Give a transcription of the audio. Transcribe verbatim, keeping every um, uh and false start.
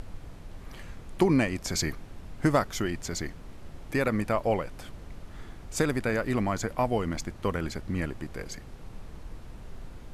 Tunne itsesi. Hyväksy itsesi. Tiedä mitä olet. Selvitä ja ilmaise avoimesti todelliset mielipiteesi.